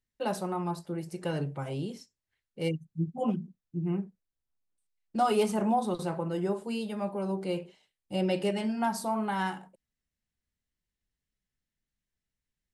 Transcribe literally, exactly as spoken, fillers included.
la zona más turística del país. Eh, Cancún. Ujú. No, y es hermoso, o sea, cuando yo fui, yo me acuerdo que eh, me quedé en una zona